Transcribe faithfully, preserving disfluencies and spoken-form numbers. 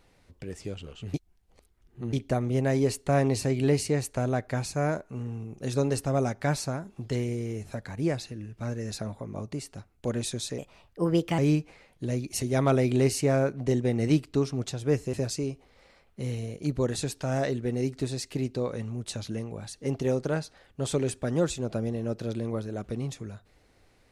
Preciosos. Y, y también ahí está, en esa iglesia está la casa, es donde estaba la casa de Zacarías, el padre de San Juan Bautista. Por eso se ubica ahí, la, se llama la iglesia del Benedictus muchas veces así, eh, y por eso está el Benedictus escrito en muchas lenguas, entre otras no solo español, sino también en otras lenguas de la península.